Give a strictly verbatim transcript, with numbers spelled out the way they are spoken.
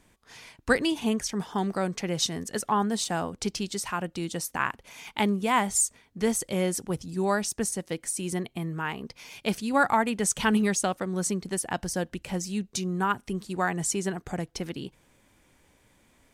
Brittany Hanks from Homegrown Traditions is on the show to teach us how to do just that. And yes, this is with your specific season in mind. If you are already discounting yourself from listening to this episode because you do not think you are in a season of productivity,